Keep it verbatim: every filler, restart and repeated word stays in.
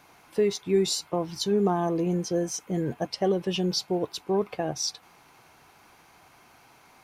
First use of Zoomar lenses in a television sports broadcast.